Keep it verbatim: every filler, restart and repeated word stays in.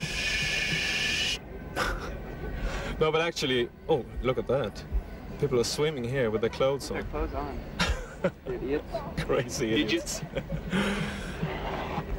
Shh. No, but actually, oh, look at that. People are swimming here with their clothes on. Their clothes on. Idiots. Crazy idiots.